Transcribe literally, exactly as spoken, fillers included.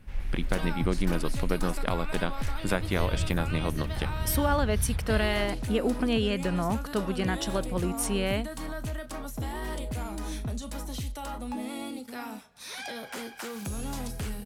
prípadne vyvodíme zodpovednosť, ale teda zatiaľ ešte nás nehodnotia. Sú ale veci, ktoré je úplne jedno, kto bude na čele polície.